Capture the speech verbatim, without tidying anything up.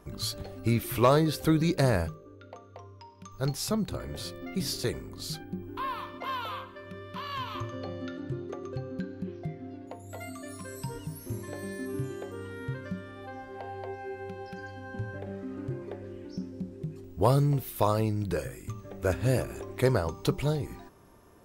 He flies through the air, and sometimes he sings. One fine day, the hare came out to play.